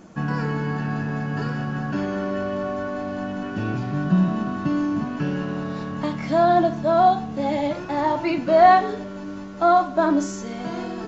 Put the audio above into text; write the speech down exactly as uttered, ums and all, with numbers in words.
I kinda thought that I'd be better off by myself.